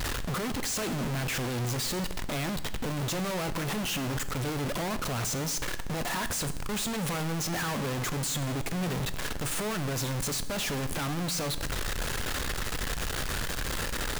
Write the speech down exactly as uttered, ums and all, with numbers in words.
Great excitement naturally existed, and, in the general apprehension which pervaded all classes, that acts of personal violence and outrage would soon be committed. The foreign residents especially found themselves